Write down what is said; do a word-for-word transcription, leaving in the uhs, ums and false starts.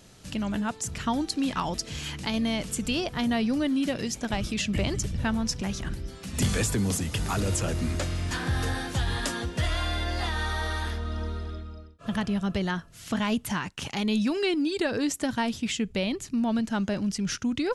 genommen habt, Count Me Out. Eine C D einer jungen niederösterreichischen Band. Hören wir uns gleich an. Die beste Musik aller Zeiten. Radio Arabella, Freitag. Eine junge niederösterreichische Band, momentan bei uns im Studio.